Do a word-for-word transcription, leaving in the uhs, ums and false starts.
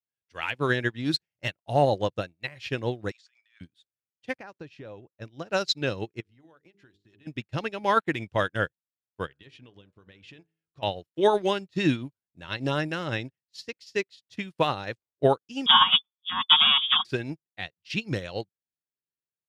driver interviews, and all of the national racing news. Check out the show and let us know if you are interested in becoming a marketing partner. For additional information, call four one two, nine nine nine, six six two five or email at gmail dot com.